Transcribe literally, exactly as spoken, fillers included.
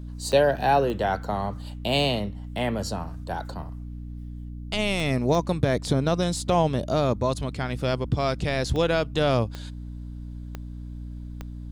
sarah alley dot com, and amazon dot com. And welcome back to another installment of Baltimore County Forever Podcast. What up, though?